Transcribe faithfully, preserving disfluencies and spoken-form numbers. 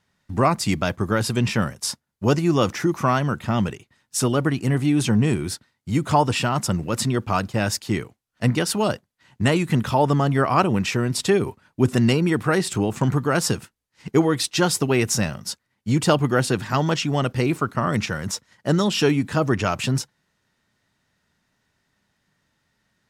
Brought to you by Progressive Insurance. Whether you love true crime or comedy, celebrity interviews or news, you call the shots on what's in your podcast queue. And guess what? Now you can call them on your auto insurance too with the Name Your Price tool from Progressive. It works just the way it sounds. You tell Progressive how much you want to pay for car insurance, and they'll show you coverage options.